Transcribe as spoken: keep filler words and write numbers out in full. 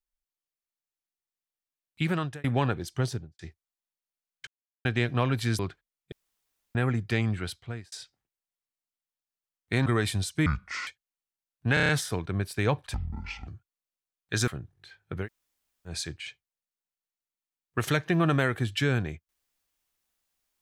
Even on day one of his presidency, Kennedy acknowledges it in an extraordinarily dangerous place. The inauguration speech, nestled amidst the optimism, is a different, a very message. Reflecting on America's journey,